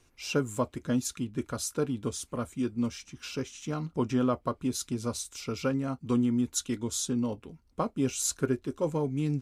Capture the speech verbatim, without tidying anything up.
Szef watykańskiej dykasterii do spraw jedności chrześcijan podziela papieskie zastrzeżenia do niemieckiego synodu. Papież skrytykował między